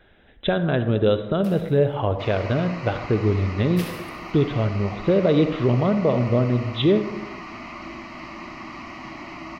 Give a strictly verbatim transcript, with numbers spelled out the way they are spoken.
چند مجموعه داستان مثل ها کردن، وقت گل نی، دو تا نقطه و یک رمان با عنوان ج